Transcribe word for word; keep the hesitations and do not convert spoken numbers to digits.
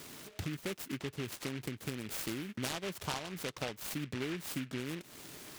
prefix equal to a string containing C. Now those columns are called C blue, C green,